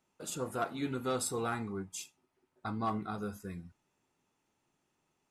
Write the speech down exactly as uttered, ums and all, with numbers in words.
Much of that universal language, among other things.